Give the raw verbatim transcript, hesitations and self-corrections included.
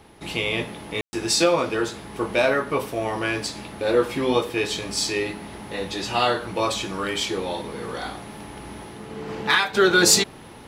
can into the cylinders for better performance, better fuel efficiency, and just higher combustion ratio all the way around. After the